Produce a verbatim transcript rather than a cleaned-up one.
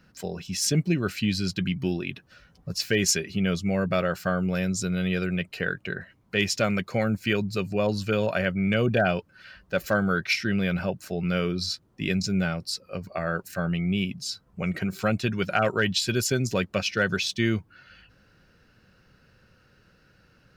He simply refuses to be bullied. Let's face it, he knows more about our farmlands than any other Nick character. Based on the cornfields of Wellsville, I have no doubt that Farmer Extremely Unhelpful knows the ins and outs of our farming needs. When confronted with outraged citizens like bus driver Stu,